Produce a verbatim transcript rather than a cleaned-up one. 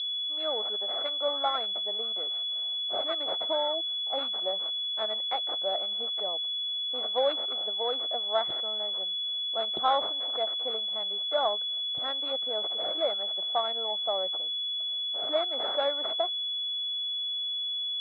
mules with a single line to the leaders. Slim is tall, ageless, and an expert in his job. His voice is the voice of rationalism. When Carlson suggests killing Candy's dog, Candy appeals to Slim as the final authority. Slim is so respected